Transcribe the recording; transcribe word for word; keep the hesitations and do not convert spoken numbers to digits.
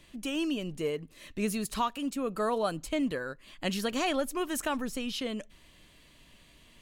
Damien did because he was talking to a girl on Tinder and she's like, hey, let's move this conversation.